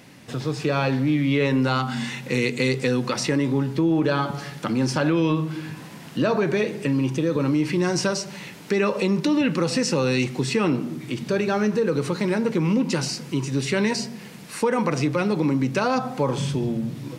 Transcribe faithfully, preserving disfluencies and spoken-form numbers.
Social, vivienda, eh, eh, educación y cultura, también salud, la O P P, el Ministerio de Economía y Finanzas, pero en todo el proceso de discusión, históricamente, lo que fue generando es que muchas instituciones fueron participando como invitadas por su